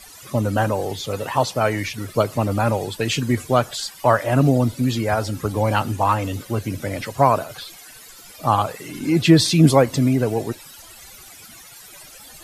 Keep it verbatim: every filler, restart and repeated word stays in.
fundamentals, or that house values should reflect fundamentals. They should reflect our animal enthusiasm for going out and buying and flipping financial products. Uh, it just seems like to me that what we're